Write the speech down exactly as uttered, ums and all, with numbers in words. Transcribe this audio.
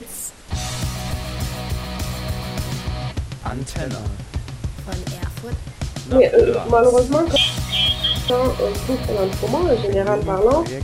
Antenne. Von Erfurt. Mais euh, malheureusement, quand on trouve un instrument, en général parlant,